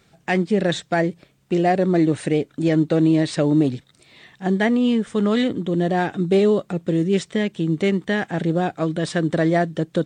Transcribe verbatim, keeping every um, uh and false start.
Àngel Raspall, Pilar Mallofré i Antònia Saumell. En Dani Fonoll donarà veu al periodista que intenta arribar al desentrellat de tot